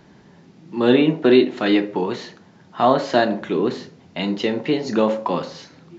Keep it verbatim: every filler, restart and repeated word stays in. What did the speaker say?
Marine Parade Fire Post How Sun Close and Champions Golf Course